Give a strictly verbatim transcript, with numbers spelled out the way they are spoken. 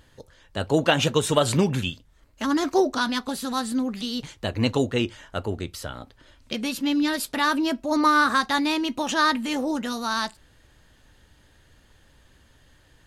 Tak koukáš, jako sova znudlí. Já nekoukám, jako sova znudlí. Tak nekoukej a koukej psát. Ty bys mi měl správně pomáhat a ne mi pořád vyhudovat.